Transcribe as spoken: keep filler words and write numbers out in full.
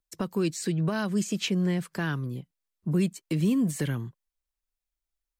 Спокоить судьба, высеченная в камне. Быть Виндзором.